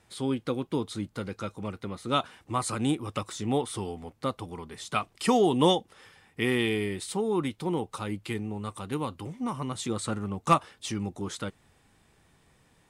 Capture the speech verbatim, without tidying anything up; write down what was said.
そういったことをツイッターで書き込まれてますが、まさに私もそう思ったところでした。今日のえー、総理との会見の中ではどんな話がされるのか注目をしたい。